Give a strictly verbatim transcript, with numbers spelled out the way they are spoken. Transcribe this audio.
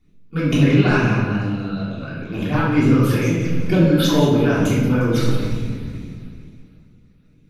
Mình thấy là là là Gap bây giờ sẽ cân so với là Team Ironson.